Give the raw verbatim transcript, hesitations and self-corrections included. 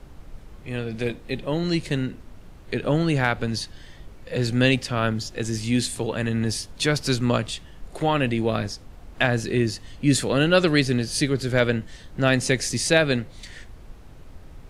You know, that it only can, it only happens as many times as is useful, and in as just as much quantity-wise as is useful. And another reason is Secrets of Heaven nine sixty-seven